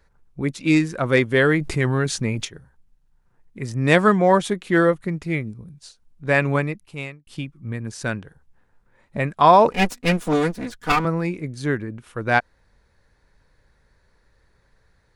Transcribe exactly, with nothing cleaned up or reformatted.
which is of a very timorous nature, is never more secure of continuance than when it can keep men asunder, and all its influence is commonly exerted for that